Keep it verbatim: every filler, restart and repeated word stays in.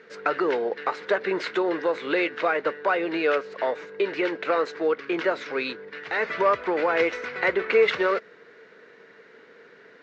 ago, a stepping stone was laid by the pioneers of Indian transport industry. A C W A provides educational